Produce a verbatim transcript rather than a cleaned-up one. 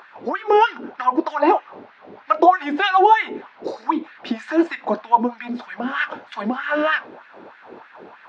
อุ้ยมึงนอนกูโตแล้วมันตัวผีเสื้อแล้วเว้ยอุ้ยผีเสื้อสิบกว่าตัวมึงบินสวยมากสวยมาก